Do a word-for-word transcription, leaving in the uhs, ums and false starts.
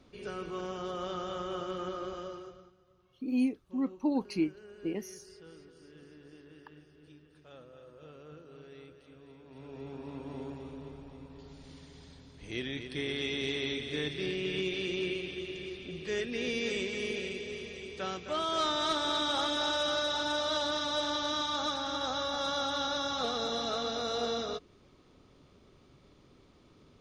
He reported this.